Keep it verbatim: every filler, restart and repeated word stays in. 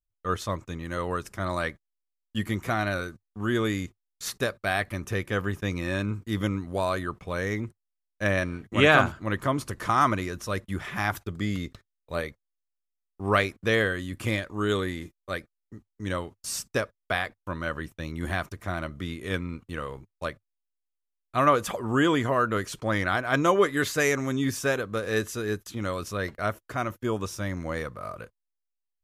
or something, you know, where it's kind of like you can kind of really step back and take everything in, even while you're playing. And when, yeah. it comes, when it comes to comedy, it's like you have to be like right there. You can't really like, you know, step back from everything. You have to kind of be in, you know, like, I don't know. It's really hard to explain. I, I know what you're saying when you said it, but it's, it's, you know, it's like, I kind of feel the same way about it.